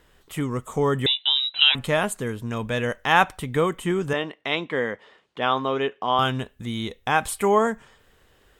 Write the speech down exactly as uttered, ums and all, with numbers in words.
To record your podcast, there's no better app to go to than Anchor. Download it on the App Store.